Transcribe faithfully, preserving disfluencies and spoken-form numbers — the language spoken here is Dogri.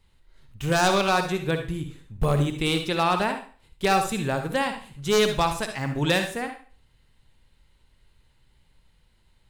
ड्राइवर अज्ज गड्डी बड़ी तेज चला दा ऐ। क्या उस्सी लगदा ऐ जे एह् बस्स ऐंबुलैंस ऐ?